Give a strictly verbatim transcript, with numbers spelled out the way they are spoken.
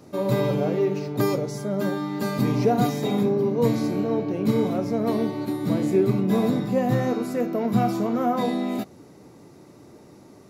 Ora este coração, veja, Senhor, se não tenho razão, mas eu não quero ser tão racional.